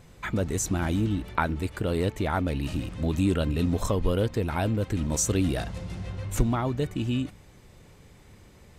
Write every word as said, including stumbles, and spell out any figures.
أحمد إسماعيل عن ذكريات عمله مديرا للمخابرات العامة المصرية، ثم عودته